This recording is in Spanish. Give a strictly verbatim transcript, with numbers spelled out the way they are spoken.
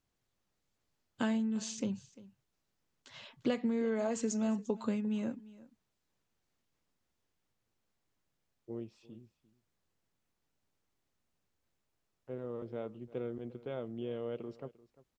Ay, no sé. Black Mirror a veces me da un poco de miedo. Uy, sí. Pero, o sea, literalmente te da miedo ver los capítulos.